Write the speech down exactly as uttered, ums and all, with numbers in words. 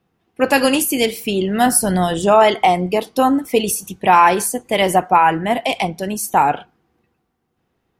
Protagonisti del film sono Joel Edgerton, Felicity Price, Teresa Palmer e Antony Starr.